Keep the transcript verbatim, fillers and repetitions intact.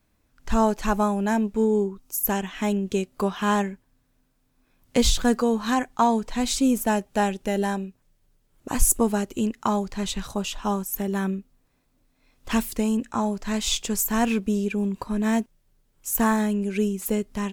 تا توانم بود سرهنگ گوهر. عشق گوهر آتشی زد در دلم، بس بود این آتش خوش حاصلم. تفت این آتش چو سر بیرون کند، سنگ ریزه در